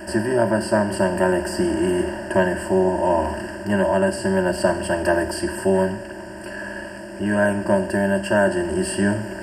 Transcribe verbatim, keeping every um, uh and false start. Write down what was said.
If you have a Samsung Galaxy A twenty-four or you know other similar Samsung Galaxy phone, you are encountering a charging issue,